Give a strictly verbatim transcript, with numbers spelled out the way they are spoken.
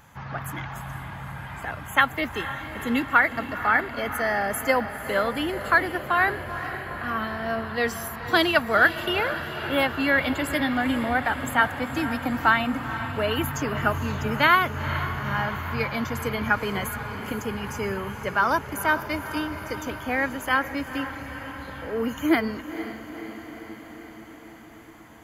what's next. So South fifty, it's a new part of the farm. It's a still building part of the farm. Uh, there's plenty of work here. If you're interested in learning more about the South fifty, we can find ways to help you do that. Uh, if you're interested in helping us continue to develop the South fifty, to take care of the South fifty, we can